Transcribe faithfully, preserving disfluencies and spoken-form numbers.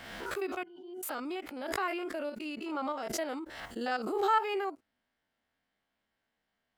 विपणिः सम्यक् न कार्यं करोति इति मम वचनं लघुभावेन